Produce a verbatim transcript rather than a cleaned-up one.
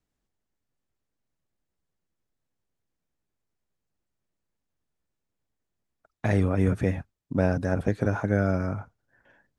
ايوه ايوه فاهم بقى، دي على فكرة حاجة